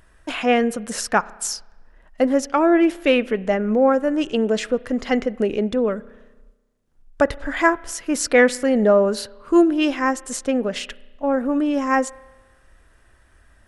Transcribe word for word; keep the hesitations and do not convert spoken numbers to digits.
the hands of the Scots, and has already favoured them more than the English will contentedly endure. But perhaps he scarcely knows whom he has distinguished, or whom he has